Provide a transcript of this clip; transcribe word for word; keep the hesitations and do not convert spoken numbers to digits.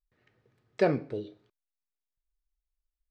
tempel